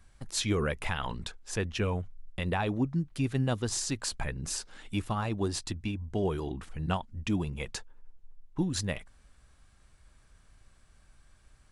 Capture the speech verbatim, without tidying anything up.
"That's your account," said Joe, "and I wouldn't give another sixpence if I was to be boiled for not doing it. Who's next?"